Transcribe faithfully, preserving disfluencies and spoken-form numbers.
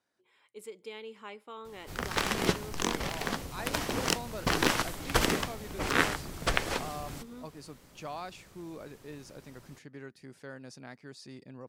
Is it Danny Haiphong at Black Report? I don't know, but I think it's probably good for us. Um, mm-hmm. Okay, so Josh, who is I think a contributor to Fairness and Accuracy in